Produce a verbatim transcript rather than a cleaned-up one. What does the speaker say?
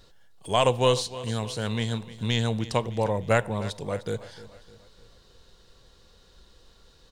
A lot of us, you know what I'm saying, me and him, me and him, we talk about our background and stuff like that.